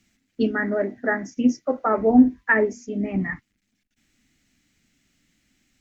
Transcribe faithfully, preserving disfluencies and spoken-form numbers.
y Manuel Francisco Pavón Aycinena.